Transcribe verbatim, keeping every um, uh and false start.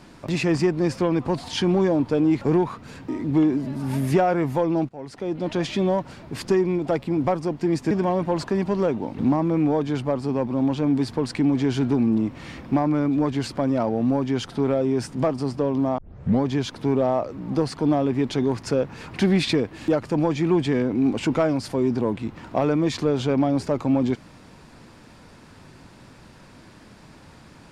Dzisiaj z jednej strony podtrzymują ten ich ruch jakby wiary w wolną Polskę, jednocześnie no, w tym takim bardzo optymistycznym mamy Polskę niepodległą. Mamy młodzież bardzo dobrą, możemy być z polskiej młodzieży dumni. Mamy młodzież wspaniałą, młodzież, która jest bardzo zdolna, młodzież, która doskonale wie, czego chce. Oczywiście, jak to młodzi ludzie szukają swojej drogi, ale myślę, że mając taką młodzież,